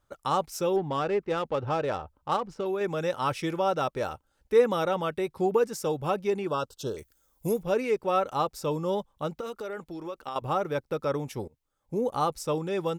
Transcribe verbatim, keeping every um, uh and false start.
આપ સૌ મારે ત્યાં પધાર્યા, આપ સૌએ મને આશીર્વાદ આપ્યા, તે મારા માટે ખૂબ જ સૌભાગ્યની વાત છે. હું ફરી એકવાર આપ સૌનો અંતઃકરણપૂર્વક આભાર વ્યક્ત કરું છું. હું આપ સૌને વંદન